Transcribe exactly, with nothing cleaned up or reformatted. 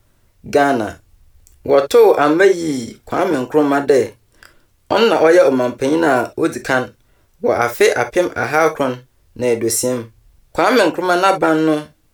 Ghana. Wato amayi Kwame Nkrumah de. Onna oya omampanyina odikan wa afe apem ahakron na edosiem. Kwame Nkrumah na ban no